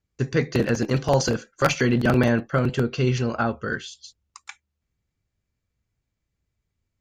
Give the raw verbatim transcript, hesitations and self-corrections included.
depicted as an impulsive, frustrated young man prone to occasional outbursts.